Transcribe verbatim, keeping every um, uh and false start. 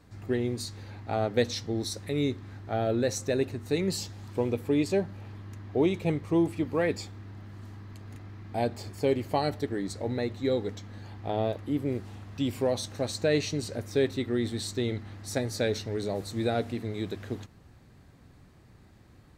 greens, uh, vegetables, any uh, less delicate things from the freezer, or you can proof your bread at thirty-five degrees, or make yogurt, uh, even defrost crustaceans at thirty degrees with steam. Sensational results without giving you the cooked